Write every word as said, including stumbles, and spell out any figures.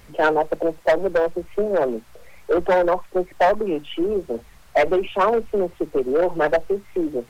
que é a nossa principal mudança esse ano. Então, o nosso principal objetivo é deixar o ensino superior mais acessível.